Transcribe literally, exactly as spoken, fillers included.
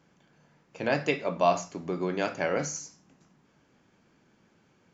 can I take a bus to Begonia Terrace